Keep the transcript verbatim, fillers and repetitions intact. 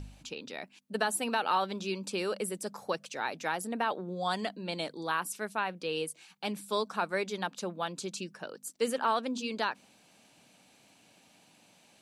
changer. The best thing about Olive and June too is it's a quick dry. Dries in about one minute, lasts for five days, and full coverage in up to one to two coats. Visit olive and june dot com.